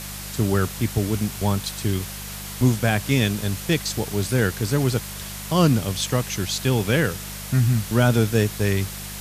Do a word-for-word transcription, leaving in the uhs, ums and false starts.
to where people wouldn't want to move back in and fix what was there, because there was a ton of structure still there. Mm-hmm. Rather that they